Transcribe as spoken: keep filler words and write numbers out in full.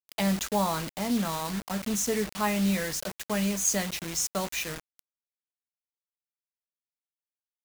Antoine, and Naum are considered pioneers of twentieth century sculpture.